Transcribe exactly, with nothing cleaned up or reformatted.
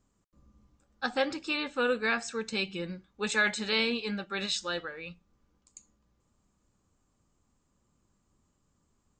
Authenticated photographs were taken, which are today in the British Library.